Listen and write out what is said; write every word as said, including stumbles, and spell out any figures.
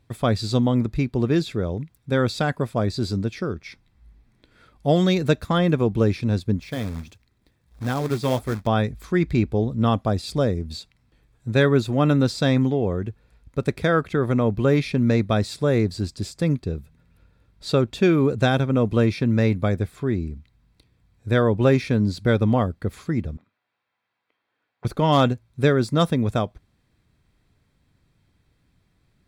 sacrifices among the people of Israel, there are sacrifices in the church. Only the kind of oblation has been changed. Now it is offered by free people, not by slaves. There is one and the same Lord, but the character of an oblation made by slaves is distinctive. So too that of an oblation made by the free. Their oblations bear the mark of freedom. With God there is nothing without